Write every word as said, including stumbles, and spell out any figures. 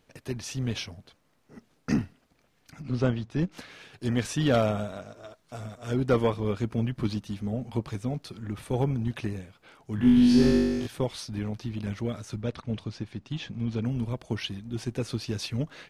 est-elle si méchante? Nos invités, et merci à, à, à eux d'avoir répondu positivement, représentent le Forum nucléaire. Au lieu d'user les forces des gentils villageois à se battre contre ces fétiches, nous allons nous rapprocher de cette association